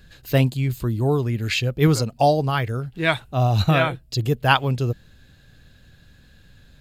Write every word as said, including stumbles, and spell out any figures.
thank you for your leadership. It was an all-nighter yeah. Uh, yeah. to get that one to the